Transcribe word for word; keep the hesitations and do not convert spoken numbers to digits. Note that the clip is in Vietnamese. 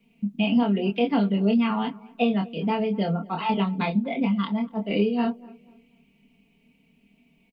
Nghe cũng hợp lý, kết hợp được với nhau ấy. Ê, mà kể ra bây giờ mà có ai làm bánh nữa chẳng hạn ấy, tao thấy ờ,